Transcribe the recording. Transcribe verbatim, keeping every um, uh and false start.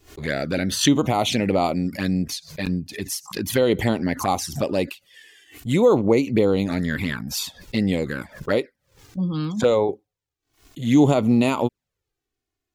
yoga that I'm super passionate about, and and and it's it's very apparent in my classes, but like you are weight bearing on your hands in yoga, right? Mm-hmm. So you have now